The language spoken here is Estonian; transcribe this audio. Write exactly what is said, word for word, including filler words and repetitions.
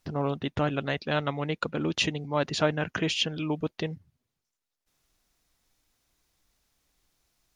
on olnud Itaalia näitlejanna Monica Bellucci ning moedisainer Christian Louboutin.